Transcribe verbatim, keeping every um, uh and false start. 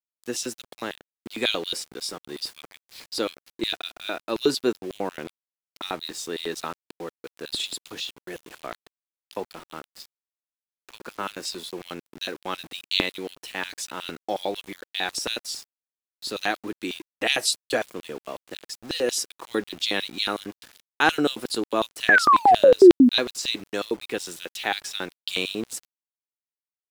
this is the plan. You gotta listen to some of these fucking... So, yeah, uh, Elizabeth Warren, obviously, is on board with this. She's pushing really hard. Pocahontas. Pocahontas is the one that wanted the annual tax on all of your assets. So that would be, that's definitely a wealth tax. This, according to Janet Yellen, I don't know if it's a wealth tax because, I would say no, because it's a tax on gains.